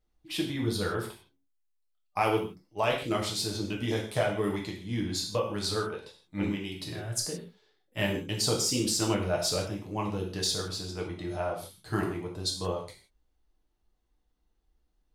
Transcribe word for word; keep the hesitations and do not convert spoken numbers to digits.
should be reserved. I would like narcissism to be a category we could use, but reserve it when mm. we need to. Yeah, that's good. And and so it seems similar to that. So I think one of the disservices that we do have currently with this book